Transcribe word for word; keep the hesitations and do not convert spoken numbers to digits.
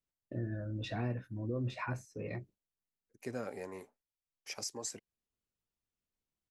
آه، مش عارف الموضوع، مش حاسه يعني. كده يعني مش حاسس مصري.